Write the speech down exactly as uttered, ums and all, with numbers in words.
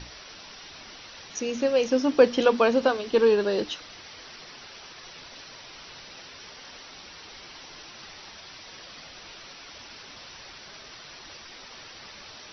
Sí, se me hizo súper chilo, por eso también quiero ir, de hecho.